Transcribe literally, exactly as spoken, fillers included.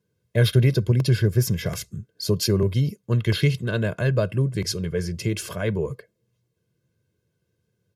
Er studierte Politische Wissenschaften, Soziologie und Geschichte an der Albert-Ludwigs-Universität Freiburg.